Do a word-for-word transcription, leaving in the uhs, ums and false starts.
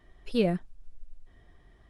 Peer.